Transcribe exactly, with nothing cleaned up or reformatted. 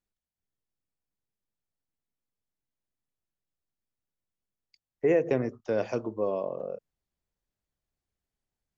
هي كانت حقبة